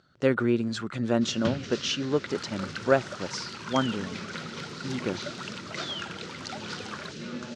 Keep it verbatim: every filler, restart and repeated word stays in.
Their greetings were conventional, but she looked at him, breathless, wondering, eager.